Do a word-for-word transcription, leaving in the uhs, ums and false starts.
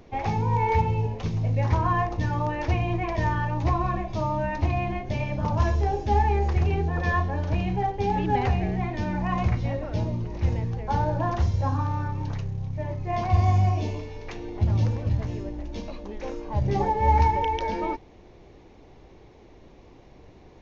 Hey, if your heart's nowhere in it, I don't want it for a minute, babe. Our hearts just bury season. I believe that there's a reason to write you a love song today. I know, we just had one.